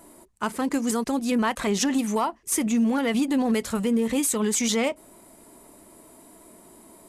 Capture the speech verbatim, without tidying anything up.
afin que vous entendiez ma très jolie voix, c'est du moins l'avis de mon maître vénéré sur le sujet.